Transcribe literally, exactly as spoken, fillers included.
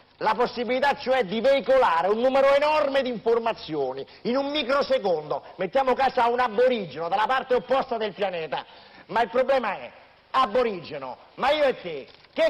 La possibilità cioè di veicolare un numero enorme di informazioni in un microsecondo. Mettiamo caso a un aborigeno dalla parte opposta del pianeta, ma il problema è, aborigeno, ma io e te, che